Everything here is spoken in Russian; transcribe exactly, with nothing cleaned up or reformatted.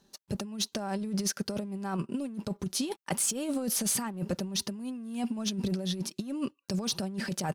потому что люди, с которыми нам, ну, не по пути, отсеиваются сами, потому что мы не можем предложить им того, что они хотят.